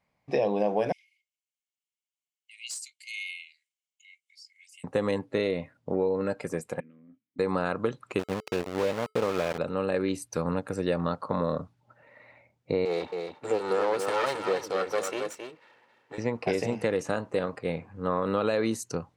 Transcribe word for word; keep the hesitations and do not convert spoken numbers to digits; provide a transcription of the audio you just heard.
¿Alguna buena? He visto que eh, pues, recientemente hubo una que se estrenó de Marvel, que dicen que es buena, pero la verdad no la he visto. Una que se llama como eh, Los Nuevos Avengers o algo así. Dicen que es Así. interesante, aunque no, no la he visto.